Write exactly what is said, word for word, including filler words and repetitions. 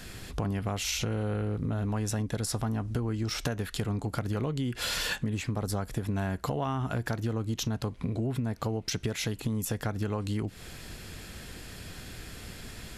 ponieważ moje zainteresowania były już wtedy w kierunku kardiologii. Mieliśmy bardzo aktywne koła kardiologiczne, to główne koło przy pierwszej klinice kardiologii